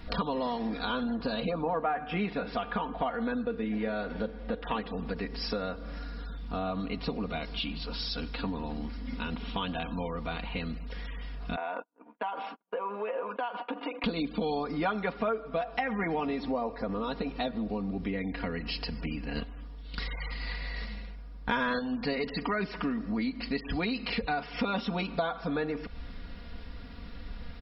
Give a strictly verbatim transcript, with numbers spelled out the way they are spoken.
come along and uh, hear more about Jesus. I can't quite remember the uh, the, the title, but it's uh, um, it's all about Jesus. So come along and find out more about him. Uh, that's that's particularly for younger folk, but everyone is welcome, and I think everyone will be encouraged to be there. And uh, it's a growth group week this week. Uh, first week back for many.